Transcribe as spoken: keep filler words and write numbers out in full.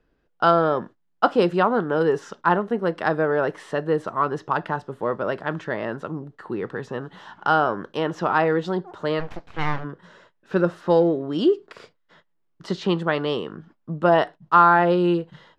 Um, okay, if y'all don't know this, I don't think like I've ever like said this on this podcast before, but like I'm trans, I'm a queer person. Um, and so I originally planned to come for the full week to change my name, but I